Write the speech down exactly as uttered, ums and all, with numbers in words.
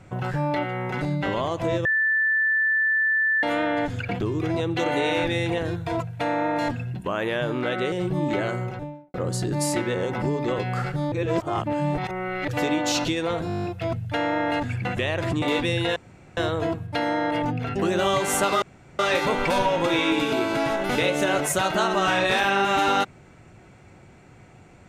Вот и дурнем дурней меня, Ваня на день я просит себе гудок к Тричкина, верхний меня выдался май пуховый, месяца тополя.